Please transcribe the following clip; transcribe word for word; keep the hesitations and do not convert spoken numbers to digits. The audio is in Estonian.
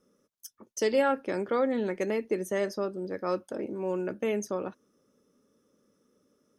Tsöliaakia on krooniline geneetilise eelsoodumusega autoimmuunne peensoolehaigus.